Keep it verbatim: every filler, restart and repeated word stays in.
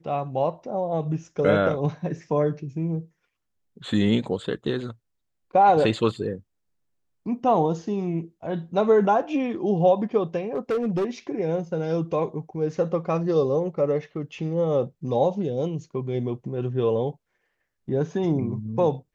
A moto é uma bicicleta É, mais forte, assim, né? sim, com certeza. Não sei Cara, se você. então, assim, a- na verdade, o hobby que eu tenho, eu tenho desde criança, né? Eu, to... eu comecei a tocar violão, cara, acho que eu tinha nove anos que eu ganhei meu primeiro violão. E assim, Hum, pô,